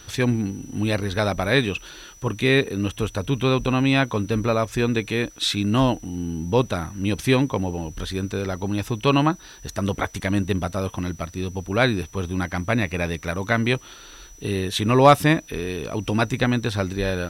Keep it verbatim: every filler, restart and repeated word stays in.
opción muy arriesgada para ellos, porque nuestro Estatuto de Autonomía contempla la opción de que si no mmm, vota mi opción como presidente de la comunidad autónoma, estando prácticamente empatados con el Partido Popular y después de una campaña que era de claro cambio, Eh, si no lo hace, eh, automáticamente saldría